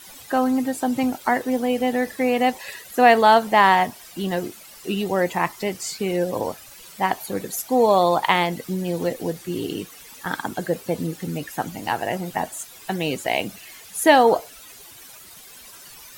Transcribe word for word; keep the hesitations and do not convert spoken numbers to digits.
going into something art related or creative. So I love that, you know, you were attracted to that sort of school and knew it would be um, a good fit and you can make something of it. I think that's amazing. So